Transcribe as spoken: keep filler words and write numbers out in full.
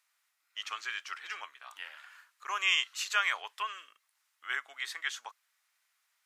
이 전세 대출을 해준 겁니다. 예. 그러니 시장에 어떤 왜곡이 생길 수밖에